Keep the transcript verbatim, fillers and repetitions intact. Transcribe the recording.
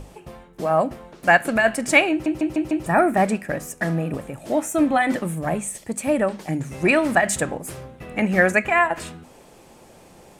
Well, that's about to change. Our Veggie Crisps are made with a wholesome blend of rice, potato, and real vegetables. And here's a catch.